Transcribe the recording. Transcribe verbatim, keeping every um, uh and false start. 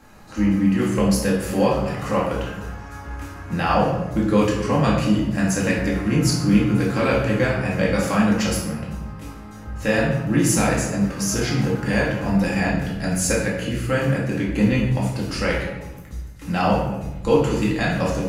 Screen video from step four and crop it. Now we go to Chroma Key and select the green screen with the color picker and make a fine adjustment. Then resize and position the pad on the hand and set a keyframe at the beginning of the track. Now go to the end of the